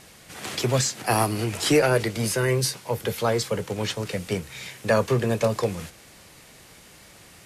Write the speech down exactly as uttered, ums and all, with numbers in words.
Okay, boss. Um, here are the designs of the flyers for the promotional campaign. Dah approve dengan Telkom.